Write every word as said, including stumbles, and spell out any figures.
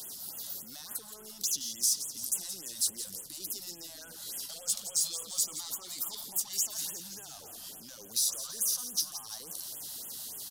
Macaroni and cheese in ten minutes. We have bacon in there. And was, was, the, was the macaroni cooked before you started? No. No, we started from dry.